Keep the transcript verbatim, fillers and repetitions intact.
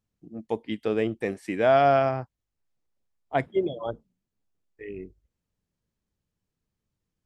un poquito de intensidad. Aquí no, sí.